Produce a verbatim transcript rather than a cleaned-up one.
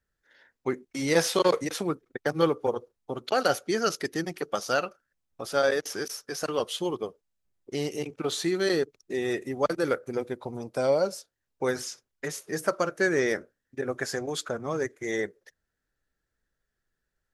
Uy, y eso, y eso multiplicándolo por, por todas las piezas que tienen que pasar, o sea, es, es, es algo absurdo. E- e inclusive, eh, igual de lo, de lo que comentabas, pues es esta parte de, de lo que se busca, ¿no? De que